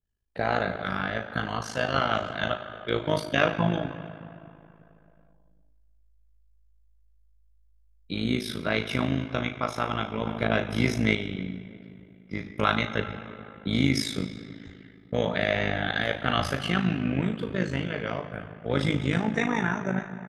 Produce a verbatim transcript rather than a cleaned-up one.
Cara, a época nossa era, era, eu considero como isso. Daí tinha um também que passava na Globo que era Disney, de Planeta. Isso. Pô, é, a época nossa tinha muito desenho legal, cara. Hoje em dia não tem mais nada, né?